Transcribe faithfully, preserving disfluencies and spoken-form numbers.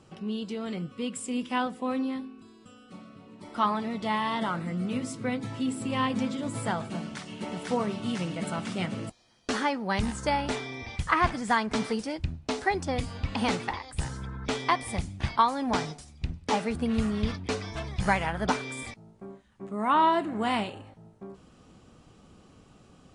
me doing in Big City, California? Calling her dad on her new Sprint P C I digital cell phone before he even gets off campus. By Wednesday, I had the design completed, printed, and faxed. Epson, all in one. Everything you need, right out of the box. Broadway.